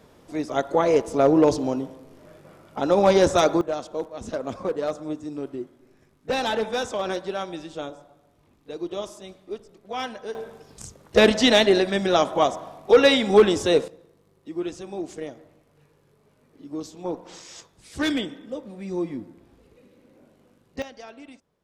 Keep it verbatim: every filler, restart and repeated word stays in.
Face are quiet, like who lost money. I know one year I go there, I said, no, they ask me waiting no day. Then at the first for Nigerian musicians, they could just sing. One, Terry and they made me laugh past. Only him hold himself. You go the same old friend. You go smoke. Free me. Nobody will hold you. Then they are lyrics.